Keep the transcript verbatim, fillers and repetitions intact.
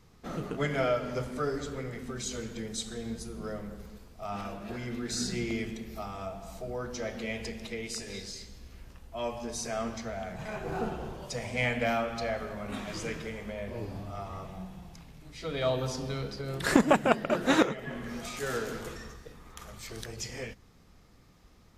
When uh, the first, when we first started doing screenings of the room, uh, we received uh, four gigantic cases of the soundtrack to hand out to everyone as they came in. Um, I'm sure they all listened to it too. I'm sure. I'm sure they did.